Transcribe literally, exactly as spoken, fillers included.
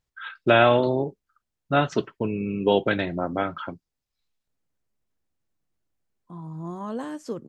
แล้วล่าสุดคุณโบไปไหนมาบ้างครับอ๋อล่าสุด